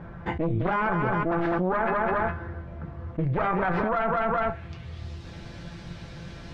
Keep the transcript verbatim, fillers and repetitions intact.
Il garde la foi, il garde la foi.